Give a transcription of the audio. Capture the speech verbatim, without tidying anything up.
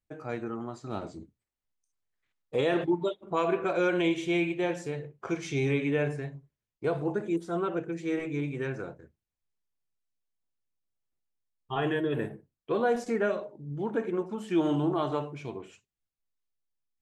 kaydırılması lazım. Eğer burada fabrika örneği şeye giderse, Kırşehir'e giderse, ya buradaki insanlar da Kırşehir'e geri gider zaten. Aynen öyle. Dolayısıyla buradaki nüfus yoğunluğunu azaltmış olursun.